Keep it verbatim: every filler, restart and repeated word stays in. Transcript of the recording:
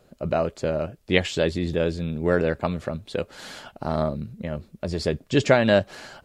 about uh, the exercises he does and where they're coming from. So, um, you know, as I said, just trying to